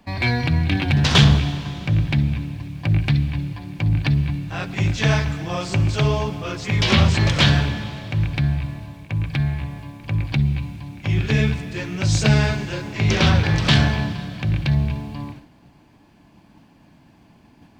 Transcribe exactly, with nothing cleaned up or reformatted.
Happy Jack wasn't old, but he was a man. He lived in the sand at the Isle of Man.